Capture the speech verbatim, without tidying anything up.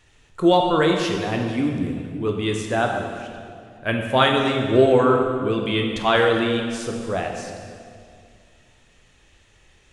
Cooperation and union will be established, and finally war will be entirely suppressed.